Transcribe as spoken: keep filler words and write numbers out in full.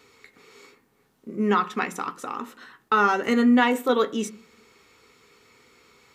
knocked my socks off. Um, and a nice little Easter